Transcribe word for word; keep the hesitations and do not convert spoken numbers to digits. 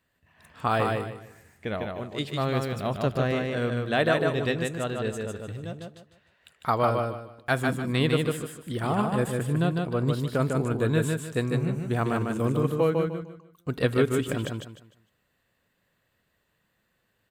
Hi. Hi. Genau. genau. Und, und ich, Mario, jetzt bin auch dabei. dabei. Ähm, leider, leider ohne Dennis gerade, der ist gerade verhindert. Aber, aber also, also nee, nee, das ist, ja, er ist verhindert, aber nicht, nicht ganz ohne Dennis, Dennis denn, denn wir haben eine besondere Folge und er wird sich anschauen.